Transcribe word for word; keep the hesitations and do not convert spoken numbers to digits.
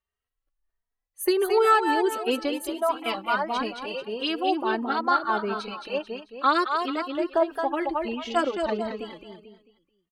Xinhua news એજન્સીનો અહેવાલ છે કે એવું માનવામાં આવે છે કે આગ ઇલેક્ટ્રિકલ ફોલ્ટથી શરૂ થઈ હતી.